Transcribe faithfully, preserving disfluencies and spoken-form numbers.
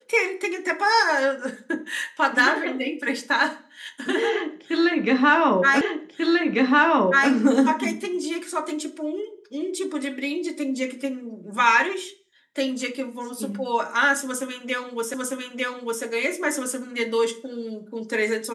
Tem tem até para para dar, vender, emprestar. Que legal, Aí que legal. aí só que aí tem dia que só tem tipo um um tipo de brinde, tem dia que tem vários, tem dia que vamos Sim. supor, ah, se você vender um você você vender um, você ganha esse, mas se você vender dois com com três